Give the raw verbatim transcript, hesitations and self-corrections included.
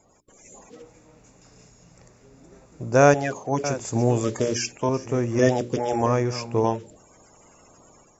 да не хочет с музыкой что то я не понимаю что